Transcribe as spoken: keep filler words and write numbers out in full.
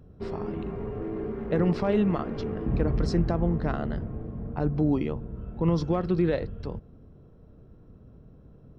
File. Era un file immagine che rappresentava un cane, al buio, con uno sguardo diretto.